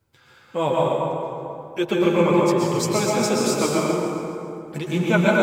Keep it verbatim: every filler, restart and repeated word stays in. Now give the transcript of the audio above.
No, je to problematické. Dostali jsme se do stavu, kdy internet